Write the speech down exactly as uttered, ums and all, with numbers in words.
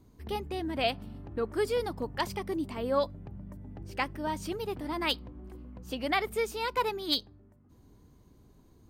府検定までろくじゅうの国家資格に対応。資格は趣味で取らない。シグナル通信アカデミー。